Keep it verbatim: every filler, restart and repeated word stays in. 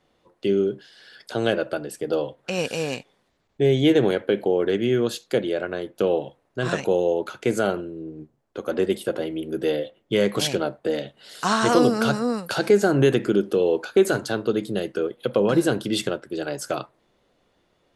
っていう考えだったんですけど、ええ、ええ。で、家でもやっぱりこう、レビューをしっかりやらないと、なんかはい。こう、掛け算とか出てきたタイミングでややこしくええ。なって、で、ああ、う今度か、んうんうん。掛け算出てくると、掛け算ちゃんとできないと、やっぱ割り算うん。厳しくなってくるじゃないですか。